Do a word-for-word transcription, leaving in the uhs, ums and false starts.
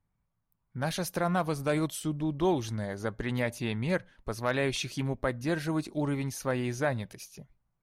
Наша страна воздает суду должное за принятие мер, позволяющих ему поддерживать уровень своей занятости.